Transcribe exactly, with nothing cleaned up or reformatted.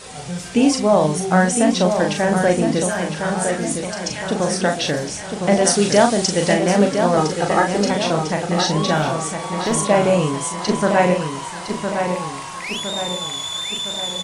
These roles are essential for translating design into tangible structures, and as we delve into the dynamic world of architectural technician jobs, this guide aims to provide a